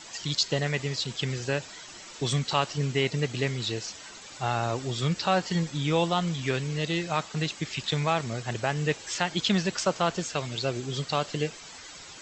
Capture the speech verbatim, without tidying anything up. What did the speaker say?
hiç denemediğimiz için ikimiz de uzun tatilin değerini bilemeyeceğiz. Ee, uzun tatilin iyi olan yönleri hakkında hiçbir fikrin var mı? Hani ben de sen ikimiz de kısa tatil savunuyoruz abi. Uzun tatili